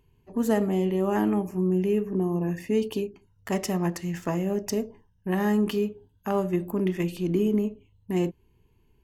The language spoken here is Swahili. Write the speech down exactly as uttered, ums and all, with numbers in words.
kukuza maelewano, uvumilivu na urafiki kati ya mataifa yote, rangi au vikundi vya kidini na